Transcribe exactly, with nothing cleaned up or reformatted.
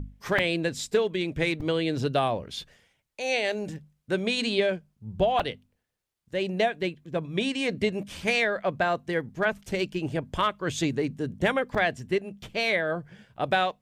crane that's still being paid millions of dollars. And the media bought it. They ne- they the media didn't care about their breathtaking hypocrisy. They the Democrats didn't care about